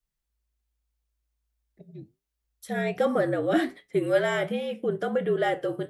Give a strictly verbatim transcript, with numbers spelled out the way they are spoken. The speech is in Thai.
อืม ใช่ ก็เหมือนแบบว่า ถึงเวลาที่คุณต้องไปดูแลตัวคุณ